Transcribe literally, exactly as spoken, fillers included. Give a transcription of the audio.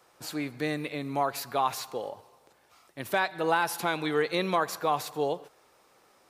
We've been in Mark's gospel. In fact, the last time we were in Mark's gospel,